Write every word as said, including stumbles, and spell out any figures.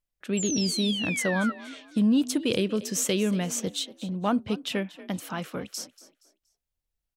really easy, and so on, you need to be able to say your message in one picture and five words.